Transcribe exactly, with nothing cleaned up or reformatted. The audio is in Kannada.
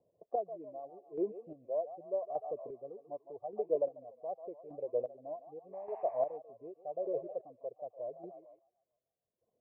ಅದಕ್ಕಾಗಿ ನಾವು ಏಮ್ಸ್ನಿಂದ ಜಿಲ್ಲಾ ಆಸ್ಪತ್ರೆಗಳು ಮತ್ತು ಹಳ್ಳಿಗಳಲ್ಲಿನ ಸ್ವಾಸ್ಥ್ಯ ಕೇಂದ್ರಗಳಲ್ಲಿನ ನಿರ್ಣಾಯಕ ಆರೈಕೆಗೆ ತಡೆರಹಿತ ಸಂಪರ್ಕಕ್ಕಾಗಿ